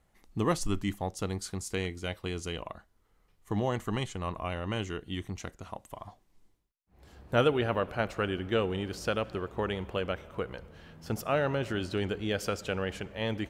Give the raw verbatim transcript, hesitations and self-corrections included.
The rest of the default settings can stay exactly as they are. For more information on I R Measure, you can check the help file. Now that we have our patch ready to go, we need to set up the recording and playback equipment. Since I R Measure is doing the E S S generation and